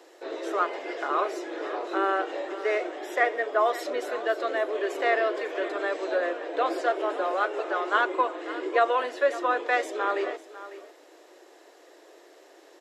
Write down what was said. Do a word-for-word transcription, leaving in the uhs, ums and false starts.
Trump House, a, gde sednem da osmislim da to ne bude stereotip, da to ne bude dosadno, da ovako, da onako. Ja volim sve svoje pesme, ali